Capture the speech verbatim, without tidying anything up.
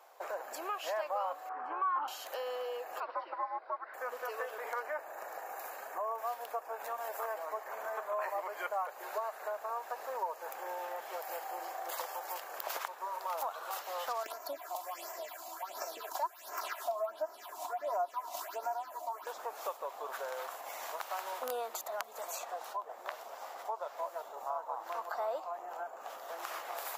Gdzie masz nie tego? Ma. Gdzie masz yy, kapcie? No mamy zapewnione, że jak wchodzimy, no ma być tak, łaska, to tak było też, jak jak jak byliśmy, to to to to normalne. Przełożycie? Kilka? Przełożę? Nie, to generalnie tą dyszkę co to, kurde? Nie wiem, czy tam widać. Woda, woda, woda. Okej.